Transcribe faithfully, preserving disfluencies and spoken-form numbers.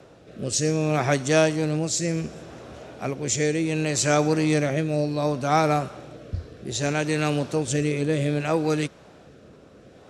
مسلم بن الحجاج بن مسلم القشيري النيسابوري رحمه الله تعالى بسندنا متصل إليه من أول